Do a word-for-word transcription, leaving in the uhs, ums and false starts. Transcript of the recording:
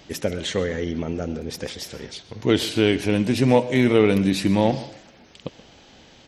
estar el P S O E ahí mandando en estas historias. Pues excelentísimo y reverendísimo